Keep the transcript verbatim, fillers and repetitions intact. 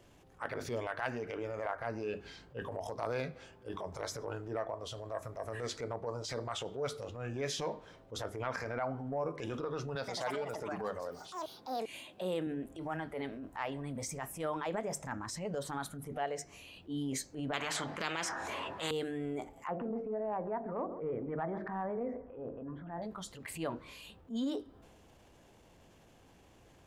ha crecido en la calle, que viene de la calle eh, como J D, el contraste con Indira cuando se encuentra frente a frente es que no pueden ser más opuestos, ¿no? Y eso, pues al final genera un humor que yo creo que es muy necesario en este tipo de novelas. Eh, y bueno, tenemos, hay una investigación, hay varias tramas, ¿eh? Dos tramas principales y, y varias subtramas. Eh, hay que investigar el hallazgo eh, de varios cadáveres eh, en un solar en construcción. Y